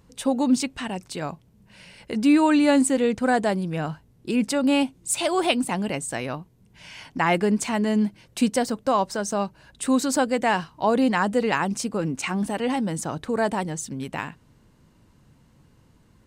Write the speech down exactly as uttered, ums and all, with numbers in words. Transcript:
조금씩 팔았죠. 뉴올리언스를 돌아다니며 일종의 새우 행상을 했어요. 낡은 차는 뒷좌석도 없어서 조수석에다 어린 아들을 앉히곤 장사를 하면서 돌아다녔습니다.